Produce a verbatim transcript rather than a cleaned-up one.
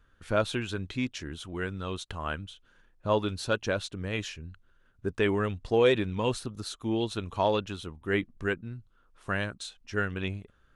Professors and teachers were in those times held in such estimation that they were employed in most of the schools and colleges of Great Britain, France, Germany,